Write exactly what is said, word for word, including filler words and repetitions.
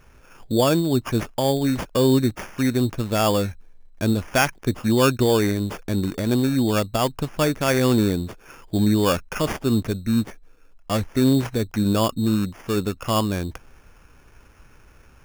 one which has always owed its freedom to valor, and the fact that you are Dorians and the enemy you are about to fight Ionians, whom you are accustomed to beat, are things that do not need further comment.